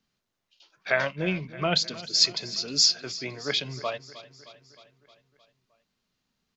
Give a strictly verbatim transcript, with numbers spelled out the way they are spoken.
Apparently, most of the sentences have been written by